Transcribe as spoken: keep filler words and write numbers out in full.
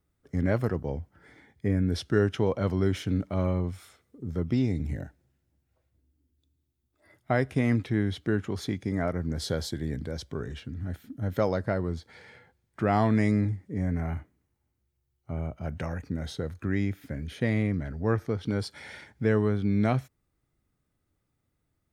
inevitable in the spiritual evolution of the being here. I came to spiritual seeking out of necessity and desperation. I, f- I felt like I was drowning in a, a, a darkness of grief and shame and worthlessness. There was nothing